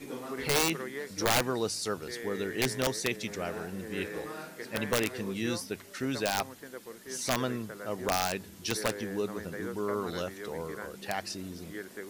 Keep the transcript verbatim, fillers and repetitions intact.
paid driverless service where there is no safety driver in the vehicle. Anybody can use the Cruise app, summon a ride just like you would with an Uber or Lyft or, or taxis, and